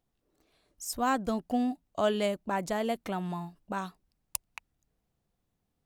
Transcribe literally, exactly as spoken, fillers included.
Swa dɔkɔ́ ɔlɛ kpa ja lɛ klaŋ ma kpa.